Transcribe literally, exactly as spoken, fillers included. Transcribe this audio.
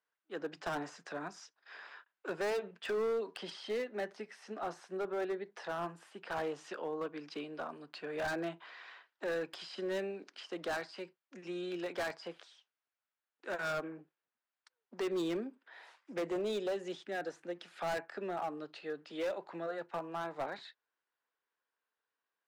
ya da bir tanesi trans. Ve çoğu kişi Matrix'in aslında böyle bir trans hikayesi olabileceğini de anlatıyor. Yani e, kişinin işte gerçekliğiyle, gerçek e, demeyeyim, bedeniyle zihni arasındaki farkı mı anlatıyor diye okumalı yapanlar var.